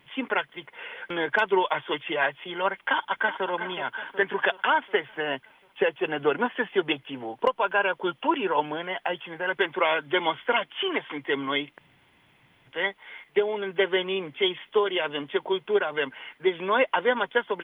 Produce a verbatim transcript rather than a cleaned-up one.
simt practic în cadrul asociațiilor ca Acasă România, pentru că asta este ceea ce ne dorim. Asta este obiectivul. Propagarea culturii române aici în Italia pentru a demonstra cine suntem noi, de unde venim, ce istorie avem, ce cultură avem. Deci noi avem această